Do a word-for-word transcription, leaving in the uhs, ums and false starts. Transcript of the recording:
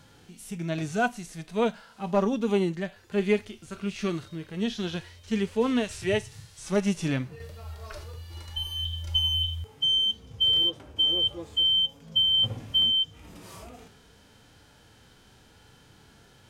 сигнализации, световое оборудование для проверки заключенных. Ну и, конечно же, телефонная связь с водителем.